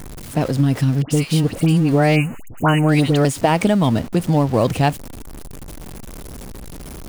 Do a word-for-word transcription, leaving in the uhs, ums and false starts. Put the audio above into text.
That was my conversation with Phoebe Gray. I'm Marina Barris, back in a moment with more World Cafe.